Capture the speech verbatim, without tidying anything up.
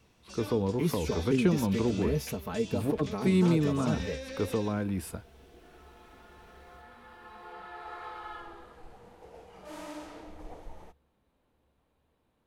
— сказала русалка. — Зачем нам другой? — Вот именно, — сказала Алиса.